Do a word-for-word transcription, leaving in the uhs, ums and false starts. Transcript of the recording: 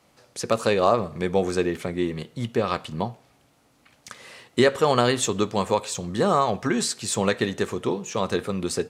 c'est pas très grave, mais bon, vous allez les flinguer mais hyper rapidement. Et après, on arrive sur deux points forts qui sont bien, hein, en plus, qui sont la qualité photo, sur un téléphone de cette